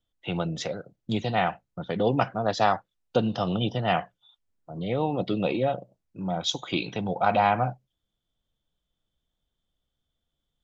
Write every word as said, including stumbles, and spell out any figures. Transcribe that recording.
thì mình sẽ như thế nào, mình phải đối mặt nó ra sao, tinh thần nó như thế nào. Và nếu mà tôi nghĩ á, mà xuất hiện thêm một Adam á,